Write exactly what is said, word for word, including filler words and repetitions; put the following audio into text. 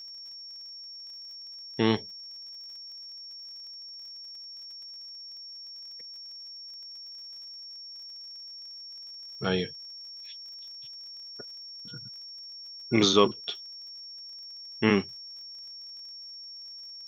مم. ايوه، بالظبط. مم.